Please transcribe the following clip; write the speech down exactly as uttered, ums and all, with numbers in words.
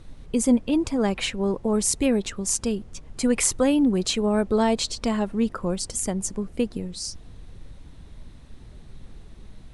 is an intellectual or spiritual state, to explain which you are obliged to have recourse to sensible figures.